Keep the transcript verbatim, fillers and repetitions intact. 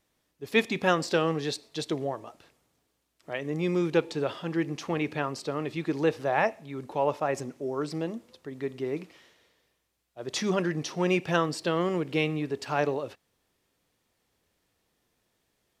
The fifty pound stone was just, just a warm-up. Right? And then you moved up to the one hundred twenty pound stone. If you could lift that, you would qualify as an oarsman. It's a pretty good gig. Uh, the two hundred twenty pound stone would gain you the title of